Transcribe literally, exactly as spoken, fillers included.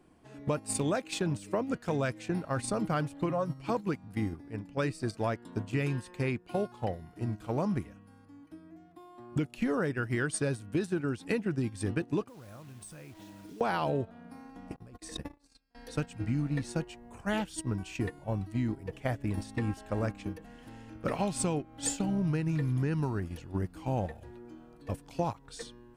But selections from the collection are sometimes put on public view in places like the James K. Polk Home in Columbia. The curator here says visitors enter the exhibit, look around, and say, "Wow!" It makes sense. Such beauty, such craftsmanship on view in Kathy and Steve's collection, but also so many memories recalled of clocks